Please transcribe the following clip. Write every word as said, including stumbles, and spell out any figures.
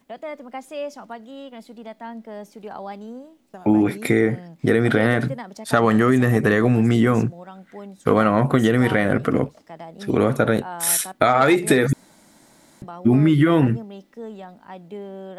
Doktor, terima kasih. Selamat pagi kerana sudi datang ke studio Awani. Uh, es que Hmm. Jeremy Okey, Renner, kita nak o bercakap sea, Bon Jovi masalah necesitaría como un rasmi millón. semua orang pun Pero bueno, vamos con sudah Jeremy sedar Renner, pero dengan keadaan ini. seguro va a estar... re- Ah, tapi Ah, ada ¿viste? un bahawa Un millón. hanya mereka yang ada